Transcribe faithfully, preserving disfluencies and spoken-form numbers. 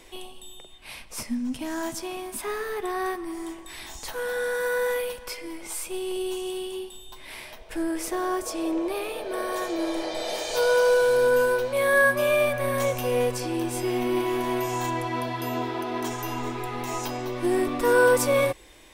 숨겨진 사랑을 try to see. 부서진 내 맘은 운명의 날개짓을 흩어진